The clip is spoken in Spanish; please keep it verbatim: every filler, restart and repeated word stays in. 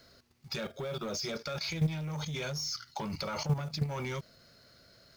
de acuerdo a ciertas genealogías, contrajo matrimonio